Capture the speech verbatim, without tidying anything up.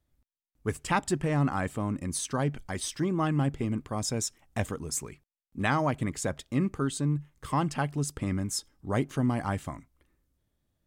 With Tap to Pay on iPhone and Stripe, I streamline my payment process effortlessly. Now I can accept in-person, contactless payments right from my iPhone.